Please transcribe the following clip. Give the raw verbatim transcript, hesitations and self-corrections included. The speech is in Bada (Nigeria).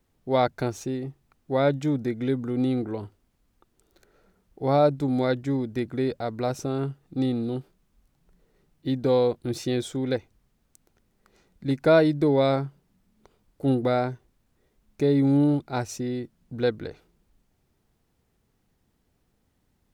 wakase waju degle bloninglo, wahadum waju degle ablasan ninu ido nshiensule lika idowa kungba kei nwun ase bleble